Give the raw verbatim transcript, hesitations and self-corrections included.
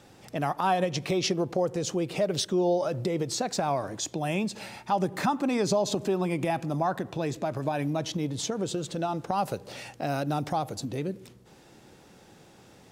In our Eye on Education report this week, head of school David Sexauer explains how the company is also filling a gap in the marketplace by providing much-needed services to nonprofit, uh, nonprofits. And David?